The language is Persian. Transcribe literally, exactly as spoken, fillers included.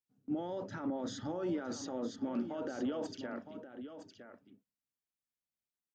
ما تماس‌هایی از سازمان‌ها دریافت کردیم.